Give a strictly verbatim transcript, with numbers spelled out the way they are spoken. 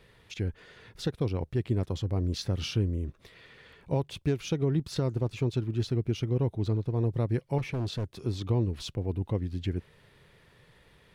w sektorze opieki nad osobami starszymi. Od pierwszego lipca dwa tysiące dwudziestego pierwszego roku zanotowano prawie osiemset zgonów z powodu kowid dziewiętnaście.